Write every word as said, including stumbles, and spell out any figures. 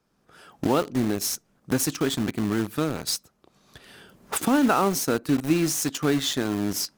worldliness, the situation became reversed. Find the answer to these situations